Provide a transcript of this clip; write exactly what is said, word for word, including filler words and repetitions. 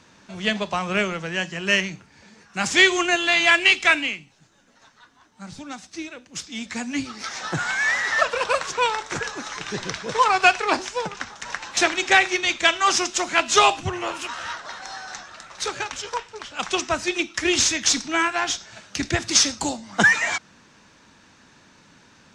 Μου βγαίνει Παπανδρέου, ρε παιδιά, και λέει να φύγουνε, λέει, οι ανίκανοι. Να έρθουν αυτοί, ρε, που οι ικανοί. Τώρα να τρελαθώ. Ξαφνικά έγινε ικανός ο Τσοχατζόπουλος. Τσοχατζόπουλος. Αυτός παθαίνει κρίση εξυπνάδας και πέφτει σε κόμμα.